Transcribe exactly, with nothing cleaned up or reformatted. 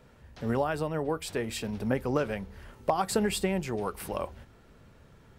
and relies on their workstation to make a living, Box understands your workflow.